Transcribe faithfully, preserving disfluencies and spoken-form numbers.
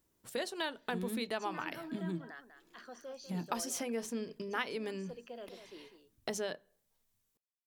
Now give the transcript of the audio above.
professionel, og en mm. profil, der var mig. Mm-hmm. Ja. Og så tænkte jeg sådan, nej, men altså,